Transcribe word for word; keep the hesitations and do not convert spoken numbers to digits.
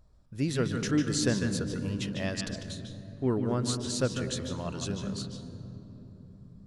These are the true descendants of the ancient Aztecs, who were once the subjects of the Montezumas.